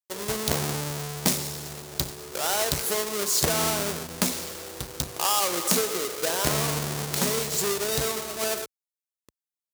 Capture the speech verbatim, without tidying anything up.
Right from the start, oh, we took it down, caged it in with